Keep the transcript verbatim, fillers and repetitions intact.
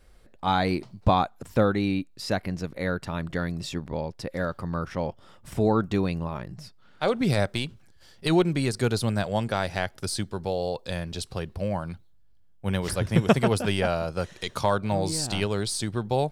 I bought thirty seconds of airtime during the Super Bowl to air a commercial for doing lines. I would be happy. It wouldn't be as good as when that one guy hacked the Super Bowl and just played porn. When it was like, I think it was the uh, the Cardinals yeah. Steelers Super Bowl.